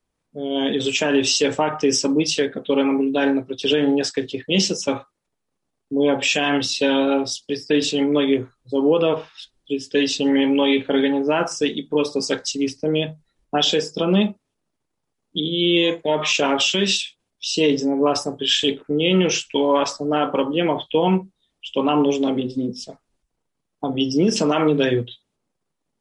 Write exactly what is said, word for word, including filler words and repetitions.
изучали все факты и события, которые наблюдали на протяжении нескольких месяцев. Мы общаемся с представителями многих заводов, с представителями многих организаций и просто с активистами нашей страны. И пообщавшись, все единогласно пришли к мнению, что основная проблема в том, что нам нужно объединиться. Объединиться нам не дают.